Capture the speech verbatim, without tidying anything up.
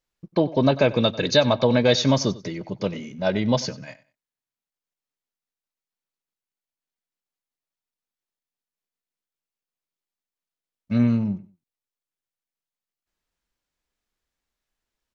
とこう仲良くなったり、じゃあまたお願いしますっていうことになりますよね。うん。